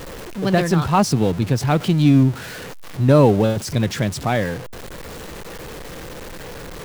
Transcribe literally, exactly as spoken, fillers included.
When that's impossible, because how can you know what's going to transpire?